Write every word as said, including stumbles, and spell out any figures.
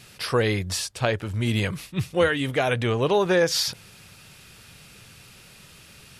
trades type of medium where you've got to do a little of this,